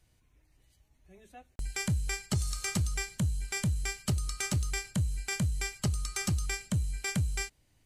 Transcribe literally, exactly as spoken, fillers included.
Thank you sir.